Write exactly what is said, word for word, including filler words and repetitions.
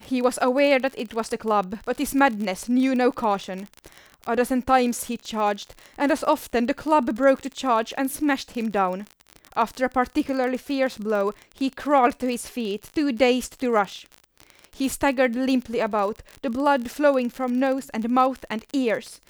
He was aware that it was the club, but his madness knew no caution. A dozen times he charged, and as often the club broke the charge and smashed him down. After a particularly fierce blow, he crawled to his feet, too dazed to rush. He staggered limply about, the blood flowing from nose and mouth and ears.